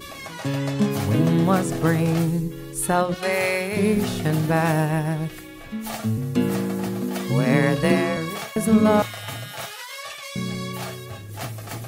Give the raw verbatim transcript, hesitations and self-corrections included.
We must bring salvation back where there is love.